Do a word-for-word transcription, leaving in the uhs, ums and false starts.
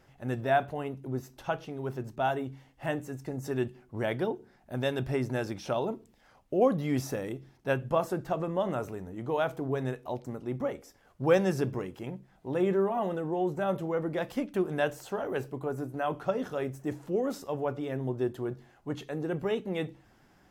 And at that point, it was touching it with its body, hence it's considered regel, and then it pays nezek shalom? Or do you say that basar tavimon azlina? You go after when it ultimately breaks. When is it breaking? Later on, when it rolls down to wherever it got kicked to, and that's tzrares, because it's now kaicha, it's the force of what the animal did to it, which ended up breaking it.